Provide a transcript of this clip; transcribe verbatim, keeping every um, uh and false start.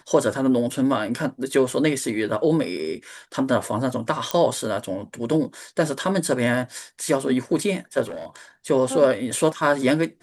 或者它的农村嘛，你看就是说类似于的欧美他们的房子那种大 house 那种独栋，但是他们这边叫做一户建这种，就是说说它严格。